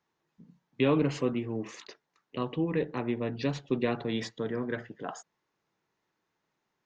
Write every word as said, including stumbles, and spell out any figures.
Biografo di Hooft, l'autore aveva già studiato gli storiografi classici.